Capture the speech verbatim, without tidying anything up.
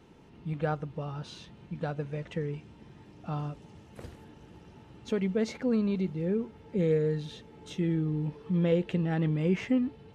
you got the boss, you got the victory. Uh, so what you basically need to do is to make an animation